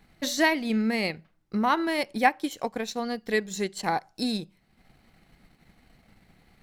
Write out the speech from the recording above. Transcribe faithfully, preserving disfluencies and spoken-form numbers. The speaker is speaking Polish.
Jeżeli my mamy jakiś określony tryb życia i